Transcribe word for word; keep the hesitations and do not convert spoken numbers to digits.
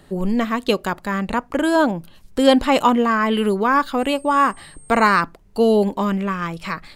นะคะเกี่ยวกับการรับเรื่องเตือนภัยออนไลน์หรือว่าเขาเรียกว่าปราบโกงออนไลน์ค่ะ